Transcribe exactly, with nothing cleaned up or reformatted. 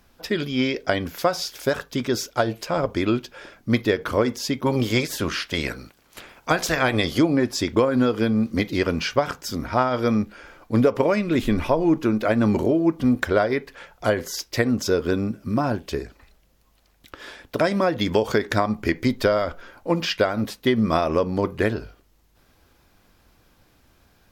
Atelier ein fast fertiges Altarbild mit der Kreuzigung Jesu stehen, als er eine junge Zigeunerin mit ihren schwarzen Haaren und der bräunlichen Haut und einem roten Kleid als Tänzerin malte. Dreimal die Woche kam Pepita und stand dem Maler Modell.